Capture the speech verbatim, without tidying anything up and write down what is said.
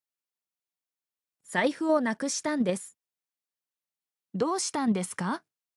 財布をなくしたんです。どうしたんですか？